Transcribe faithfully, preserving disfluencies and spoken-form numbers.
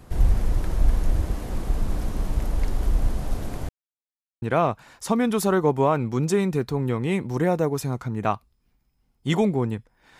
아니라 서면 조사를 거부한 문재인 대통령이 무례하다고 생각합니다. 이공구오 님,